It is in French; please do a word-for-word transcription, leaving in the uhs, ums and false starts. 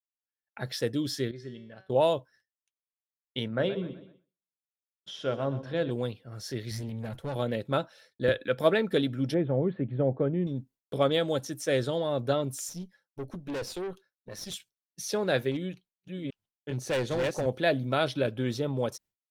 accéder aux séries éliminatoires et même se rendre très loin en séries éliminatoires, honnêtement. Le le problème que les Blue Jays ont eu, c'est qu'ils ont connu une première moitié de saison en dents de scie, beaucoup de blessures. Mais si, si on avait eu une saison complète à l'image de la deuxième moitié,